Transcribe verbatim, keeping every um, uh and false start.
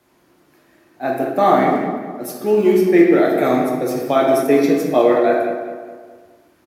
At the time, a school newspaper account specified the station's power at